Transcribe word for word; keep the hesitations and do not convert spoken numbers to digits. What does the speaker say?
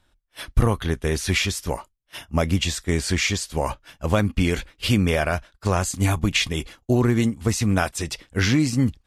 Проклятое существо. Магическое существо. Вампир. Химера. Класс необычный. Уровень восемнадцать. Жизнь